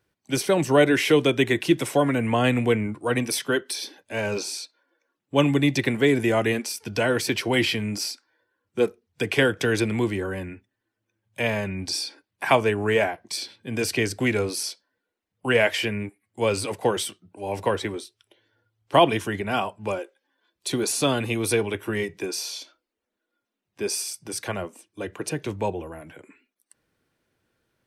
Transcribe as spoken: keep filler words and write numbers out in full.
This film's writers showed that they could keep the format in mind when writing the script, as one would need to convey to the audience the dire situations that the characters in the movie are in, and how they react. In this case, Guido's reaction was, of course, well, of course he was probably freaking out, but to his son, he was able to create this, this, this kind of like protective bubble around him.